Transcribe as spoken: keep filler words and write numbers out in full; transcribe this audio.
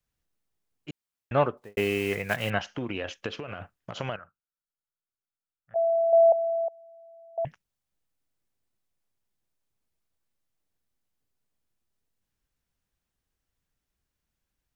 Norte, en, en Asturias, ¿te suena? Más o menos.